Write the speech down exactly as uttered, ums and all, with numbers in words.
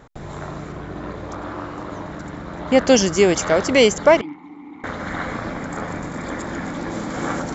я тоже девочка а у тебя есть парень